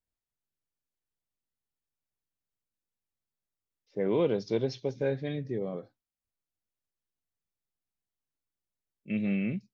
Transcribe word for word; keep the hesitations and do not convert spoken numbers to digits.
Seguro, es tu respuesta definitiva. Ujú.